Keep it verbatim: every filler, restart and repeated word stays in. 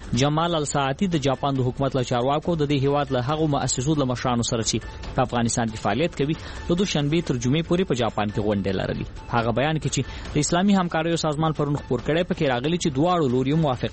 جمال الساعتی د جاپان د حکومت له چارواکو د دې هیواد له هغو مؤسسو له مشرانو سره چې په افغانستان کې فعالیت کوي د دوشنبه تر جمعې پورې په جاپان کې غونډه لري. هغه بیان کې چې د اسلامي همکاریو سازمان پرون خبر کړي په کې راغلي چې دواړو لوري موافق